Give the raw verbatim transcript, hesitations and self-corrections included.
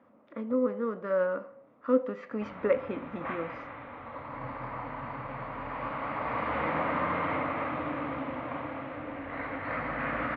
I know, I know, the how to squeeze blackhead videos.